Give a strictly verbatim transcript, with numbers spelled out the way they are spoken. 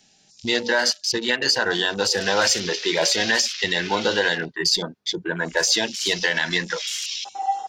mientras seguían desarrollándose nuevas investigaciones en el mundo de la nutrición, suplementación y entrenamiento.